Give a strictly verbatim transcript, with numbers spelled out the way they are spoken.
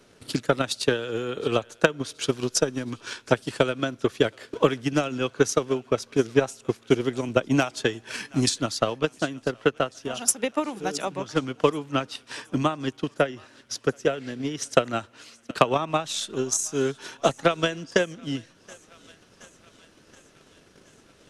kilkanaście lat temu z przywróceniem takich elementów jak oryginalny okresowy układ pierwiastków, który wygląda inaczej niż nasza obecna interpretacja. Można sobie porównać obok. Możemy porównać. Mamy tutaj specjalne miejsca na kałamarz z atramentem i